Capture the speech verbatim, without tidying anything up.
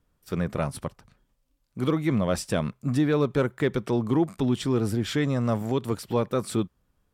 транспорт. К другим новостям. Девелопер Capital Group получил разрешение на ввод в эксплуатацию